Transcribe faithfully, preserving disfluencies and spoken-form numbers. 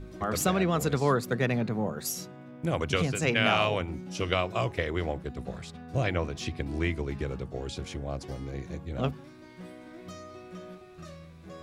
If somebody wants a divorce, they're getting a divorce. No, but Joe says no, no, and she'll go, okay, we won't get divorced. Well, I know that she can legally get a divorce if she wants one. They, you know.